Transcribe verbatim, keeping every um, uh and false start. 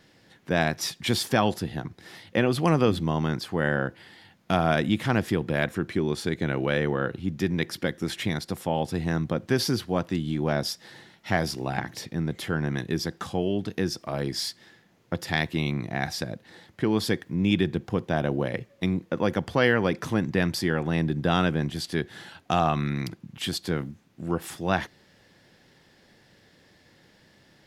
that just fell to him. And it was one of those moments where uh, you kind of feel bad for Pulisic in a way where he didn't expect this chance to fall to him. But this is what the U S has lacked in the tournament, is a cold as ice attacking asset. Pulisic needed to put that away. And like a player like Clint Dempsey or Landon Donovan, just to um, just to reflect